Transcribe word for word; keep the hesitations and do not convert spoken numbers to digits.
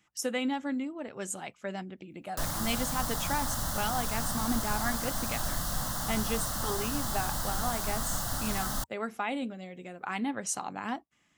So they never knew what it was like for them to be together. And they just had to trust, well, I guess mom and dad aren't good together. And just believe that, well, I guess, you know, they were fighting when they were together. I never saw that.